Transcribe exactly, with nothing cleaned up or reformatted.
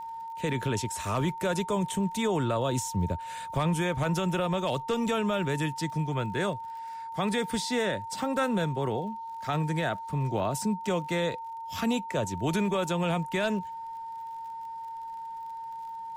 K리그 클래식 사 위까지 껑충 뛰어 올라와 있습니다. 광주의 반전 드라마가 어떤 결말 맺을지 궁금한데요. 광주에프씨의 창단 멤버로 강등의 아픔과 승격의 환희까지 모든 과정을 함께한